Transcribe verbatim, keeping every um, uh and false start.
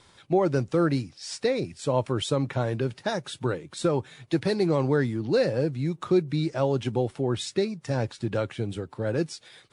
More than thirty states offer some kind of tax break. So depending on where you live, you could be eligible for state tax deductions or credits.